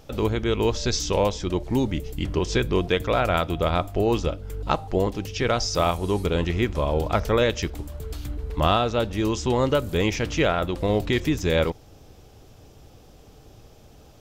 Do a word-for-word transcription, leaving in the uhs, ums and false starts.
revelou ser sócio do clube e torcedor declarado da Raposa, a ponto de tirar sarro do grande rival Atlético. Mas Adilson anda bem chateado com o que fizeram